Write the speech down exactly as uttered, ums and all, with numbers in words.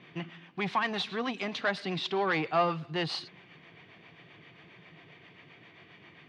we find this really interesting story of this